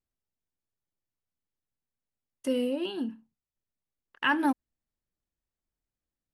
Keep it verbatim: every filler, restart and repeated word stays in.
Tem. Ah, não.